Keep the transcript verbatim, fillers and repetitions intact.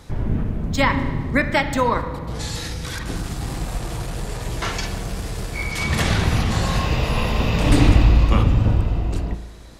Jack, rip that door.